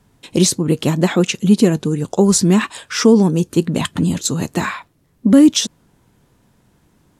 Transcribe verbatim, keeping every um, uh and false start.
Республика дахуч литературе қоғысмях шолометтік бәқінер зуғатах. Бәйтш